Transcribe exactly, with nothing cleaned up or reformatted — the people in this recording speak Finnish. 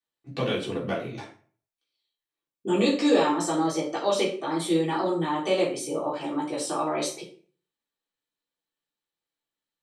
todellisuuden välillä? No nykyään mä sanoisin, että osittain syynä on nämä televisio-ohjelmat, jossa R S P